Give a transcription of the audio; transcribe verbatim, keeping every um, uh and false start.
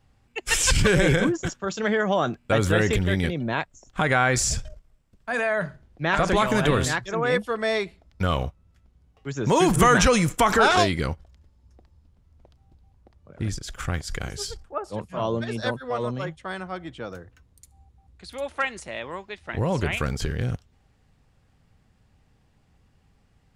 Wait, who is this person right here? Hold on. That was very convenient. Max? Hi guys. Hi there. Max, stop blocking the doors. Max, get away from me. No. Who's this? Move, Virgil, you fucker! Oh. There you go. Whatever. Jesus Christ, guys. Don't follow me, don't everyone follow me. Like trying to hug each other. Because we're all friends here. We're all good friends. We're all good right? friends here, yeah.